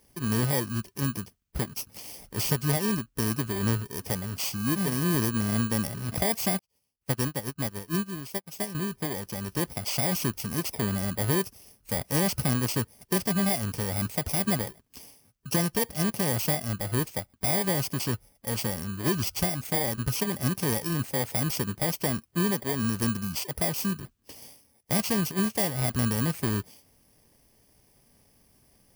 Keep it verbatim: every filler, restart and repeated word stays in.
medhold i et enkelt punkt. Så de har egentlig begge vundet, kan man sige. Den ene er lidt mere end den anden. Kort sagt, for dem, der ikke måtte være udgivet, så kan sagen ud på, at Johnny Depp har sagsøgt sin ekskone Amber Heard for æreskrænkelse, efter hun har anklaget ham for partnervold. Johnny Depp anklager så Amber Heard for bagvaskelse, altså en juridisk term for, at en person anklager en for at fremsætte en påstand, uden at grunden nødvendigvis er plausibel. Retssagens udfald har blandt andet fået